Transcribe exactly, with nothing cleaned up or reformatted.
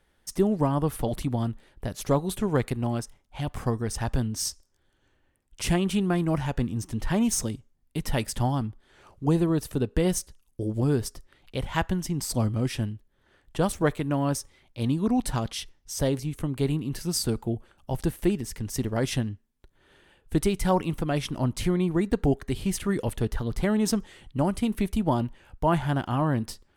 still rather faulty one that struggles to recognize how progress happens. Changing may not happen instantaneously, it takes time. Whether it's for the best or worst, it happens in slow motion. Just recognize any little touch saves you from getting into the circle of defeatist consideration. For detailed information on tyranny, read the book The History of Totalitarianism, nineteen fifty-one by Hannah Arendt.